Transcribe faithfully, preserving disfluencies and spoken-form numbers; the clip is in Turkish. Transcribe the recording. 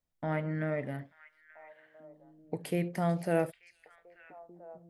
Aynen öyle. O Cape Town tarafı.